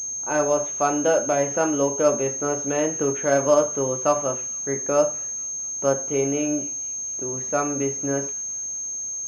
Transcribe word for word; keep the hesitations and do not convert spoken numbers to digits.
I was funded by some local businessmen to travel to South Africa pertaining to some business